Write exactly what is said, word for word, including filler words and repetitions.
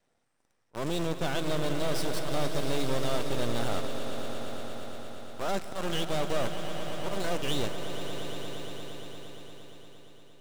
ومنه تعلم الناس صلاة الليل ونافل النهار. وأكثر العبادات والأدعية